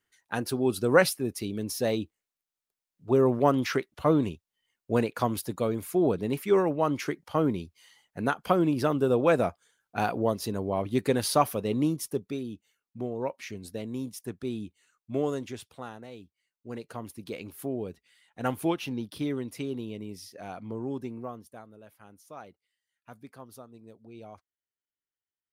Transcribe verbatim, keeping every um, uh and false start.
and towards the rest of the team and say, we're a one-trick pony when it comes to going forward. And if you're a one-trick pony and that pony's under the weather uh, once in a while, you're going to suffer. There needs to be more options. There needs to be more than just plan A when it comes to getting forward. And unfortunately, Kieran Tierney and his uh, marauding runs down the left-hand side have become something that we are